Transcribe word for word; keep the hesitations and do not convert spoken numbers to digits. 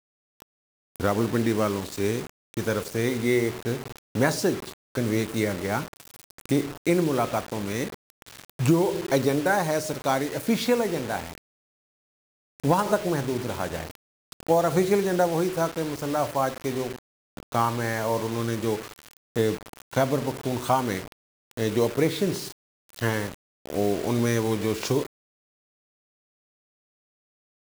रावलपिंडी वालों से की तरफ से ये एक मैसेज कन्वे किया गया कि इन मुलाकातों में जो एजेंडा है, सरकारी ऑफिशियल एजेंडा है, वहाँ तक महदूद रहा जाए। और ऑफिशियल एजेंडा वही था कि मुसल्लह अफवाज के जो काम है और उन्होंने जो खैबर पख्तूनख्वा में जो ऑपरेशंस हैं वो उनमें वो जो